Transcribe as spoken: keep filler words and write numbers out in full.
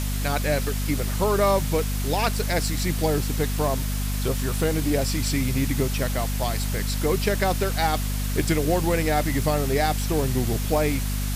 not ever even heard of, but lots of S E C players to pick from. So if you're a fan of the S E C, you need to go check out Prize Picks. Go check out their app. It's an award-winning app. You can find it on the App Store and Google Play.